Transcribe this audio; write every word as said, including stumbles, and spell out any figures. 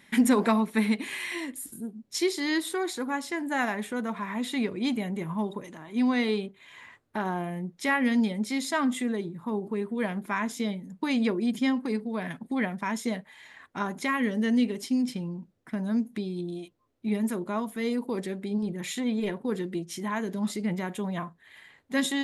走高飞。其实说实话，现在来说的话，还是有一点点后悔的，因为，呃，家人年纪上去了以后，会忽然发现，会有一天会忽然忽然发现，啊、家人的那个亲情可能比远走高飞，或者比你的事业，或者比其他的东西更加重要。